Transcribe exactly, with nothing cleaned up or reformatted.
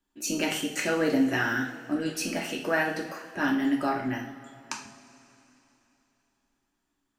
Ti'n gallu clywed yn dda, ond wyt ti'n gallu gweld y cwpan yn y gornel.